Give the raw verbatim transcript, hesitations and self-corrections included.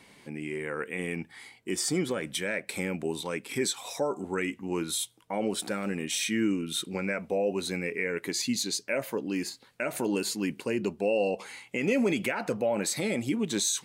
in the air, and it seems like Jack Campbell's, like, his heart rate was almost down in his shoes when that ball was in the air, because he's just effortless, effortlessly played the ball. And then when he got the ball in his hand, he would just